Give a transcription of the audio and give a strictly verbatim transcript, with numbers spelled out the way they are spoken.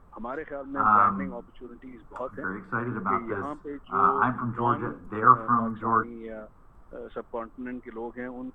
हमारे ख्याल में ब्रांडिंग अपॉर्चुनिटीज बहुत हैं। यहाँ पे जो I'm from Georgia, they're from Georgia, सब कॉन्टिनेंट के लोग हैं, उन